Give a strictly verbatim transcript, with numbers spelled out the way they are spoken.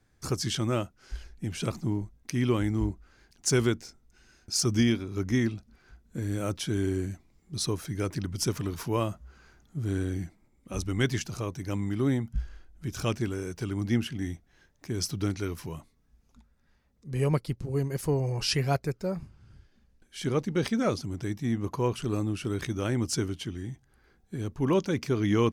חצי שנה המשכנו, כאילו היינו צוות סדיר, רגיל, עד שבסוף הגעתי לבית ספר לרפואה, ואז באמת השתחררתי גם במילואים, והתחלתי את הלימודים שלי כסטודנט לרפואה. ביום הכיפורים, איפה שירתת? שירתי ביחידה, זאת אומרת, הייתי בכוח שלנו של היחידה עם הצוות שלי. הפעולות העיקריות